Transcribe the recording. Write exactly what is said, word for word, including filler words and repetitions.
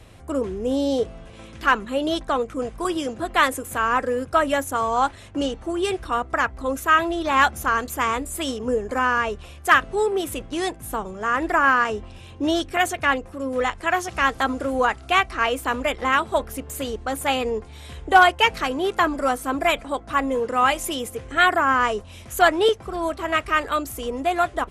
กลุ่มหนี้ทำให้หนี้กองทุนกู้ยืมเพื่อการศึกษาหรือกยศ.มีผู้ยื่นขอปรับโครงสร้างหนี้แล้ว สามแสนสี่หมื่น รายจากผู้มีสิทธิ์ยื่นสองล้านรายหนี้ข้าราชการครูและข้าราชการตำรวจแก้ไขสำเร็จแล้ว หกสิบสี่เปอร์เซ็นต์ โดยแก้ไขหนี้ตำรวจสำเร็จ หกพันหนึ่งร้อยสี่สิบห้า รายส่วนหนี้ครูธนาคารออมสินได้ลดดอก